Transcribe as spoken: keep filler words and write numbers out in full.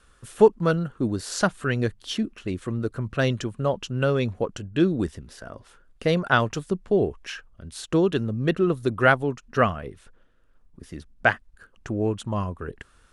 A footman who was suffering acutely from the complaint of not knowing what to do with himself came out of the porch and stood in the middle of the gravelled drive, with his back towards Margaret.